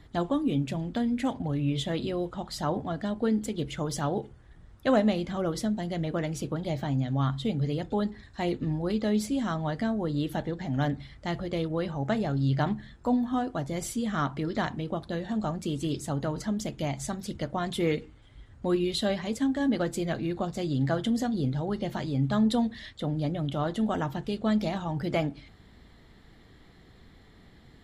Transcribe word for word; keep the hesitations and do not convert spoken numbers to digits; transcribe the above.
劉光源仲敦促梅儒瑞要恪守外交官職業操守。一位未透露身份嘅美國領事館嘅發言人話，雖然佢哋一般係唔會對私下外交會議發表評論，但係佢哋會毫不猶豫咁公開或者私下表達美國對香港自治受到侵蝕嘅深切嘅關注。梅儒瑞喺參加美國戰略與國際研究中心研討會嘅發言當中，仲引用咗中國立法機關嘅一項決定。